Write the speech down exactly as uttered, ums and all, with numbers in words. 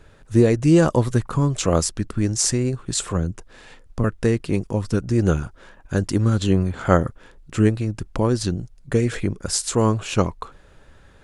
The idea of the contrast between seeing his friend partaking of the dinner and imagining her drinking the poison gave him a strong shock.